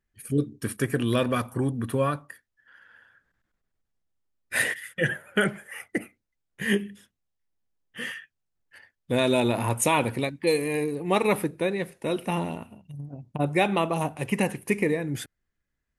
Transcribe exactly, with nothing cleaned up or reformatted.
المفروض تفتكر الاربع كروت بتوعك. لا لا لا، هتساعدك. لا ك- مرة في التانية في التالتة ه- هتجمع بقى، أكيد هتفتكر يعني، مش